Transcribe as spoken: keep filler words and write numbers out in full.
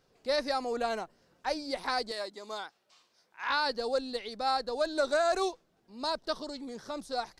كيف يا مولانا؟ أي حاجة يا جماعة عادة ولا عبادة ولا غيره ما بتخرج من خمسة أحكام.